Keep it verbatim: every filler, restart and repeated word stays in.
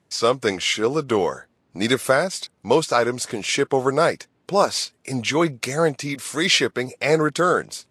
Something she'll adore. Need it fast? Most items can ship overnight. Plus, enjoy guaranteed free shipping and returns.